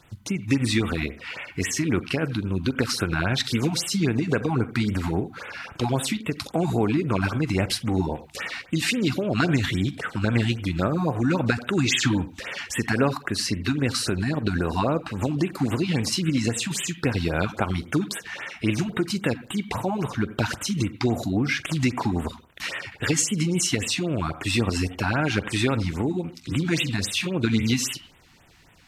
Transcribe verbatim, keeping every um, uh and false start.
démesurée. Et c'est le cas de nos deux personnages qui vont sillonner d'abord le pays de Vaud pour ensuite être enrôlés dans l'armée des Habsbourg. Ils finiront en Amérique, en Amérique du Nord, où leur bateau échoue. C'est alors que ces deux mercenaires de l'Europe vont découvrir une civilisation supérieure parmi toutes et ils vont petit à petit prendre le parti des peaux-rouges qu'ils découvrent. Récit d'initiation à plusieurs étages, à plusieurs niveaux, l'imagination d'Olivier